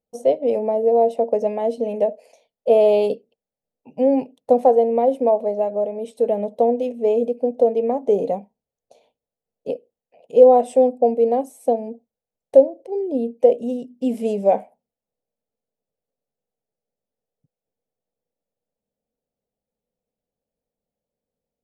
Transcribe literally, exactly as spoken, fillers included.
Você viu, mas eu acho a coisa mais linda. É, estão fazendo mais móveis agora, misturando tom de verde com tom de madeira. E- Eu acho uma combinação tão bonita e, e viva.